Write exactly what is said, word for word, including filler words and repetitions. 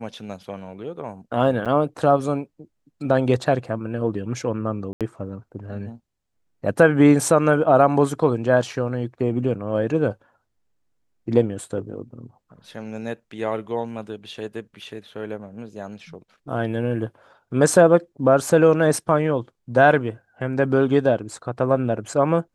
maçından sonra oluyor da o. Aynen ama Trabzon'dan geçerken mi ne oluyormuş ondan dolayı falan filan. Hı Hani. hı. Ya tabii bir insanla bir aran bozuk olunca her şeyi ona yükleyebiliyorsun. O ayrı da bilemiyoruz tabii o durumu. Şimdi net bir yargı olmadığı bir şeyde bir şey söylememiz yanlış olur. Aynen öyle. Mesela bak Barcelona Espanyol derbi hem de bölge derbisi, Katalan derbisi ama